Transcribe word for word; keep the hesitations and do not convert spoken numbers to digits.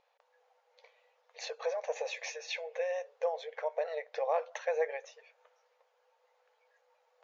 Il se présente à sa succession dès dans une campagne électorale très agressive.